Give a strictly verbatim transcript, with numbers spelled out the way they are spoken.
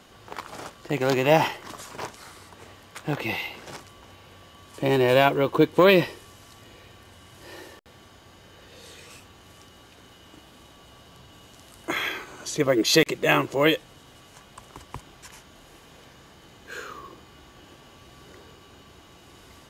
Take a look at that. Okay. Pan that out real quick for you. Let's see if I can shake it down for you.